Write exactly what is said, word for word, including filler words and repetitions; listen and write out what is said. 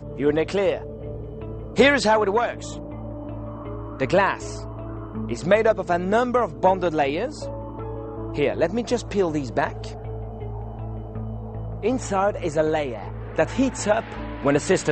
You're in the clear. Here is how it works. The glass is made up of a number of bonded layers. Here, let me just peel these back. Inside is a layer that heats up when the system